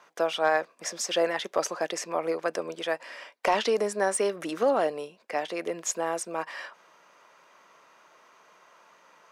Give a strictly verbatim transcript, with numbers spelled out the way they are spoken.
to, že myslím si, že aj naši poslucháči si mohli uvedomiť, že každý jeden z nás je vyvolený, každý jeden z nás má